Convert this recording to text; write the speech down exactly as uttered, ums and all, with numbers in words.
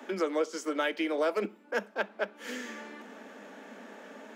unless it's the nineteen eleven.